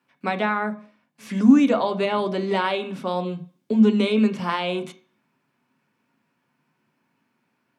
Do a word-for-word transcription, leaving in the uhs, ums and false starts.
Maar daar vloeide al wel de lijn van ondernemendheid.